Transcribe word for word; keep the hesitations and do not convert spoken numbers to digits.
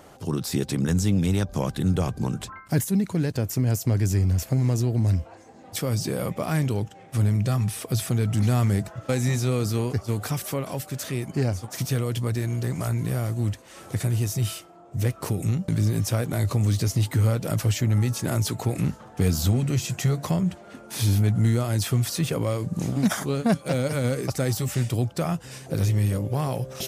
produziert im Lenzing Mediaport in Dortmund. Als du Nicoletta zum ersten Mal gesehen hast, fangen wir mal so rum an. Ich war sehr beeindruckt von dem Dampf, also von der Dynamik, weil sie so so so kraftvoll aufgetreten ist. Ja. Es gibt ja Leute, bei denen denkt man, ja gut, da kann ich jetzt nicht weggucken. Wir sind in Zeiten angekommen, wo sich das nicht gehört, einfach schöne Mädchen anzugucken. Wer so durch die Tür kommt, mit Mühe eins fünfzig, aber äh, ist gleich so viel Druck da. Da dachte ich mir, ja wow.